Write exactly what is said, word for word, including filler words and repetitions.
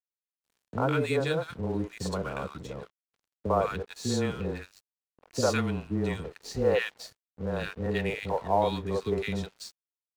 On the agenda, we'll release to minority note. But as soon as seven Doom is hit, and then any or all of these locations,